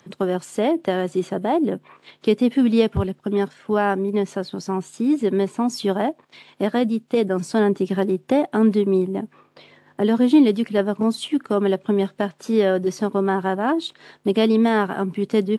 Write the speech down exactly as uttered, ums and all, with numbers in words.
controversée, Thérèse Isabelle, qui a été publiée pour la première fois en mille neuf cent soixante-six, mais censurée et rééditée dans son intégralité en deux mille. À l'origine, le duc l'avait conçu comme la première partie de son roman Ravage, mais Gallimard, amputé du